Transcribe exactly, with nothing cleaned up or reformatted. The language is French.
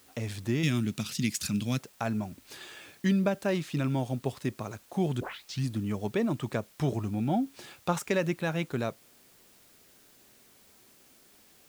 F D, hein, le parti d'extrême droite allemand. Une bataille finalement remportée par la Cour de justice de l'Union européenne, en tout cas pour le moment, parce qu'elle a déclaré que la